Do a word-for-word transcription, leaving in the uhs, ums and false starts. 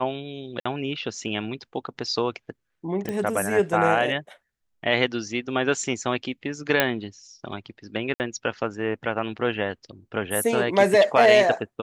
um, é um nicho, assim, é muito pouca pessoa que, Muito que trabalha reduzido, nessa né? área. É reduzido, mas assim, são equipes grandes. São equipes bem grandes para fazer, para estar num projeto. Um projeto Sim, é mas equipe de é, quarenta é, pessoas.